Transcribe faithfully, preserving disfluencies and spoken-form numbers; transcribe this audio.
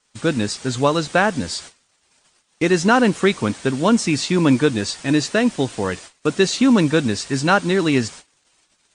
goodness as well as badness. It is not infrequent that one sees human goodness and is thankful for it, but this human goodness is not nearly as